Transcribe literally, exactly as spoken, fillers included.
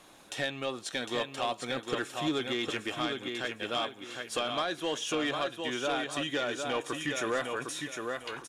ten mil that's going to go up top. I'm going to put a feeler gauge in behind and tighten it up. So I might as well show you how to do that so you guys know for future reference.